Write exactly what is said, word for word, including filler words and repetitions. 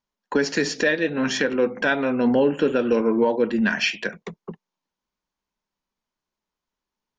Queste stelle non si allontanano molto dal loro luogo di nascita.